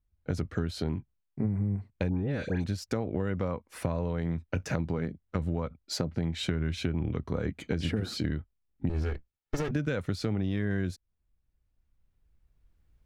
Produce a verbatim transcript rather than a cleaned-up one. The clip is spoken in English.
as a person. Mm-hmm. And yeah, and just don't worry about following a template of what something should or shouldn't look like as you sure. pursue music. Because I did that for so many years.